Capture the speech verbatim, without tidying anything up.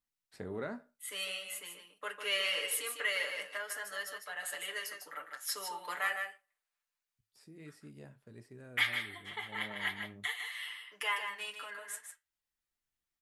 ¿Segura? Sí, sí, porque siempre está usando eso para salir de su, curra- su corral. Sí, sí, ya. Felicidades, Alice. Ya. Ya no, no. Gané con los